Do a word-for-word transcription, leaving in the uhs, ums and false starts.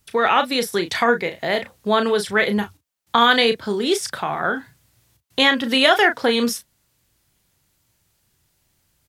were obviously targeted. One was written on a police car, and the other claims